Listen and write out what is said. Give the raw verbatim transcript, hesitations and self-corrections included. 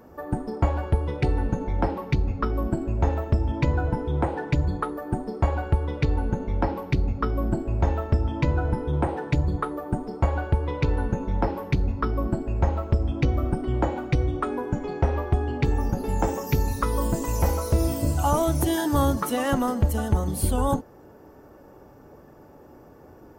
Oh damn, oh damn, oh damn, I'm so